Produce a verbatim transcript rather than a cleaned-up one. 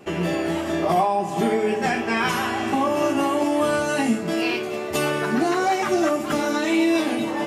all through the night. Oh no, I light the fire